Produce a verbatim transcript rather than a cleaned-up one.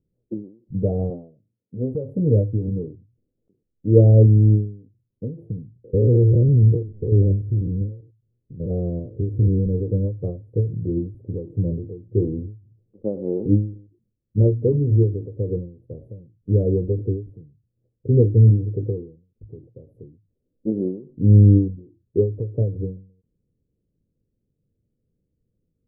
da desafio aqui no meio. E aí, enfim, eu ainda estou antes para esse menino eu vou dar uma pasta desde que já te mando para o hoje. Por favor. Mas todos os dias eu estou fazendo uma meditação. E aí eu botei assim. Primeiro tem um livro que eu estou lendo, que eu passei. Uhum. E eu estou fazendo